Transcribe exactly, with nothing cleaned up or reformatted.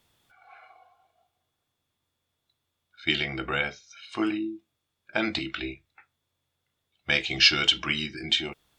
Feeling the breath fully and deeply, making sure to breathe into your